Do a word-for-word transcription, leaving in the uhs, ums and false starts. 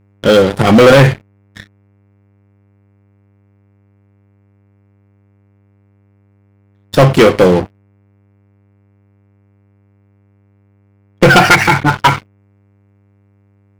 เออถามมาเลยชอบเกียวโต